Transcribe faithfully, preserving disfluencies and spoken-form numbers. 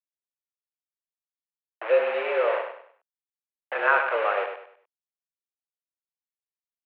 Then kneel, an acolyte.